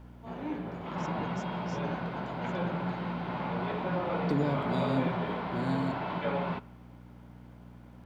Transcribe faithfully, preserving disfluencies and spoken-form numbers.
तो वो आप अ, मैं